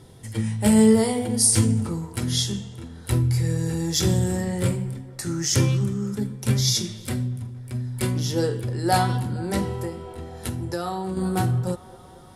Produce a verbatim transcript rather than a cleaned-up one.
Elle est si gauche que je l'ai toujours cachée. Je la mettais dans ma poche.